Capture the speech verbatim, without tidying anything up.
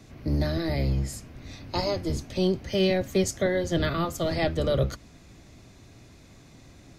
Nice. I have this pink pair of Fiskars, and I also have the little